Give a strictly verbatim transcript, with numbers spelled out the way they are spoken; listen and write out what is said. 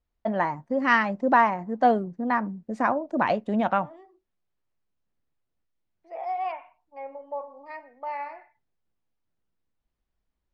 Nên là thứ hai, thứ ba, thứ tư, thứ năm, thứ sáu, thứ bảy, chủ nhật không? Ừ. Dễ. Ngày mùng một, mùng hai, mùng ba.